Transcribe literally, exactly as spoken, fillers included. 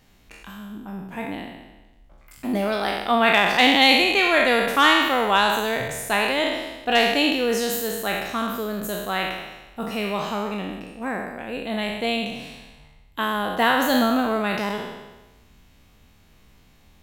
um, I'm pregnant. And they were like, oh my gosh. And I think they were they were trying for a while, so they were excited. But I think it was just this like confluence of like, okay, well, how are we gonna make it work, right? And I think uh, that was a moment where my dad